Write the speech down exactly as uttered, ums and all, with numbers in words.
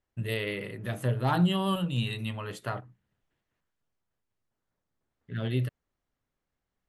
de, de hacer daño ni, ni molestar. La habilita.